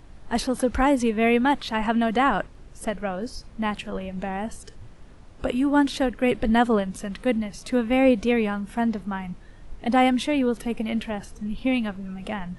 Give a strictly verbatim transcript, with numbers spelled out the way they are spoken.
"I shall surprise you very much, I have no doubt," said Rose, naturally embarrassed. "But you once showed great benevolence and goodness to a very dear young friend of mine, and I am sure you will take an interest in hearing of him again."